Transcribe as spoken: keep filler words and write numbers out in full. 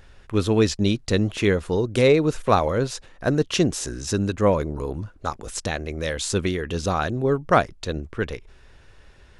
It was always neat and cheerful, gay with flowers, and the chintzes in the drawing-room, notwithstanding their severe design, were bright and pretty.